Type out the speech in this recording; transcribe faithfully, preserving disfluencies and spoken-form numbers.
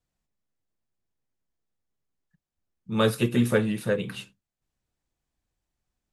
Mas o que que ele faz de diferente?